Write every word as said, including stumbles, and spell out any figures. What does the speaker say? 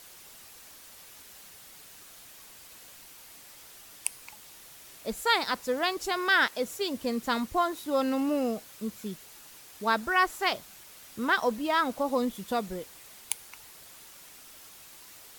Esan atorenchema esi nkentamponsuo no mu nti wabra se ma obia nkọ ho nsutobre